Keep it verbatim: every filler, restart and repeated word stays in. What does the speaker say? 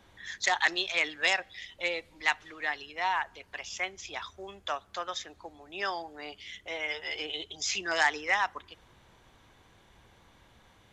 O sea, a mí el ver eh, la pluralidad de presencias juntos, todos en comunión, eh, eh, en sinodalidad, porque